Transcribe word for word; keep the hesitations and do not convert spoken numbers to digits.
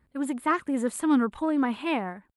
It was exactly as if someone were pulling my hair.